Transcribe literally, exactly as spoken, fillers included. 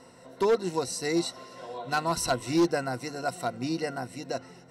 todos vocês na nossa vida, na vida da família, na vida